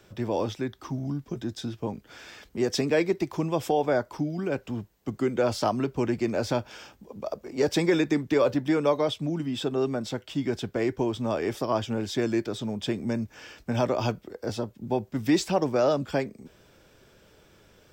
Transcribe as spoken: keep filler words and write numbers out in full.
Det var også lidt cool på det tidspunkt. Men jeg tænker ikke, at det kun var for at være cool, at du begyndte at samle på det igen. Altså, jeg tænker lidt, det, det, og det bliver jo nok også muligvis sådan noget, man så kigger tilbage på sådan, og efterrationaliserer lidt og sådan nogle ting. Men, men har du, har, altså, hvor bevidst har du været omkring